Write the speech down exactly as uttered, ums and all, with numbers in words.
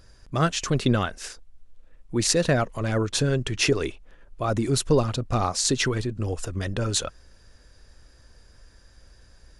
March twenty-ninth. We set out on our return to Chile by the Uspallata Pass situated north of Mendoza.